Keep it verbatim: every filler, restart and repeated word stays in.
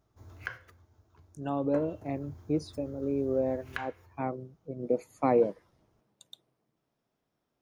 Noble and his family were not harmed in the fire.